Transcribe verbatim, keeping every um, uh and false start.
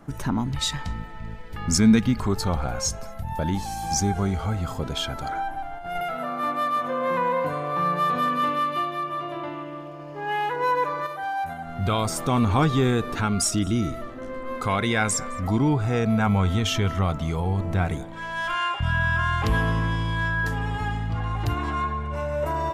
تمام میشم. زندگی کوتاه است ولی زیبایی های خودش را دارد. داستان‌های تمثیلی، کاری از گروه نمایش رادیو دری.